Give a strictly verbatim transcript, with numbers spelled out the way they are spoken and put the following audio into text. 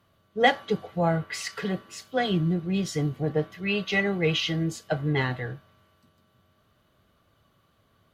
Leptoquarks could explain the reason for the three generations of matter.